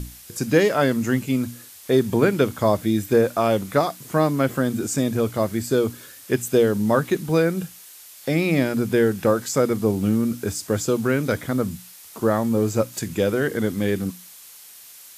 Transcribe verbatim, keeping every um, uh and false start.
Today I am drinking a blend of coffees that I've got from my friends at Sandhill Coffee. So it's their Market Blend and their Dark Side of the Loon Espresso Blend. I kind of ground those up together and it made an